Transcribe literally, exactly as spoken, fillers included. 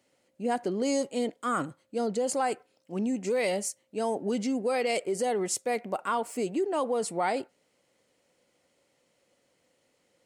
You have to live in honor. You know, just like when you dress, you know, would you wear that? Is that a respectable outfit? You know what's right.